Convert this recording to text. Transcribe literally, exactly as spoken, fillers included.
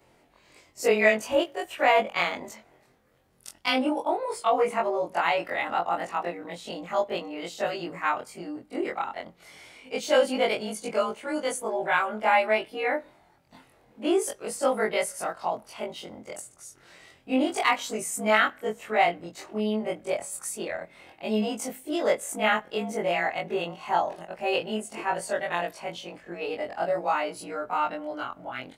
So you're going to take the thread end, and you almost always have a little diagram up on the top of your machine helping you to show you how to do your bobbin. It shows you that it needs to go through this little round guy right here. These silver discs are called tension discs. You need to actually snap the thread between the discs here, and you need to feel it snap into there and being held, okay? It needs to have a certain amount of tension created, otherwise your bobbin will not wind